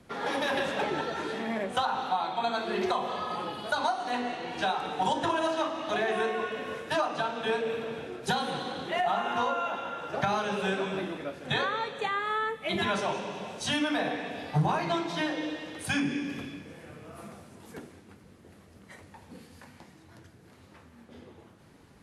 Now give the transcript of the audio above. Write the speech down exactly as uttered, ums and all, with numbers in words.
さあ、まあ、こんな感じでいくと、さあまずね、じゃあ踊ってもらいましょう。とりあえずではジャンルジャズ&ガールズでいってみましょう。チーム名 Why Don't You ツー。